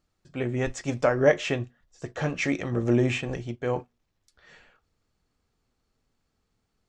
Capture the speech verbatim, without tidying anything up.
Bolivia to give direction to the country and revolution that he built.